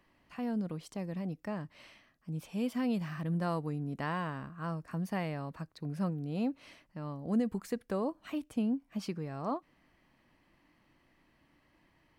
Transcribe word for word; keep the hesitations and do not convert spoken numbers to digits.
사연으로 시작을 하니까 아니 세상이 다 아름다워 보입니다. 아우 감사해요. 박종성님. 어, 오늘 복습도 화이팅 하시고요.